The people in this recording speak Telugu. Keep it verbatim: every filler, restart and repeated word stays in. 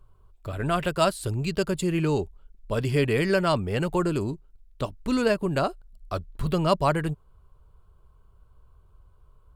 కర్ణాటక సంగీత కచేరీలో పదిహేడేళ్ల నా మేనకోడలు తప్పులు లేకుండా అద్భుతంగా పాడటం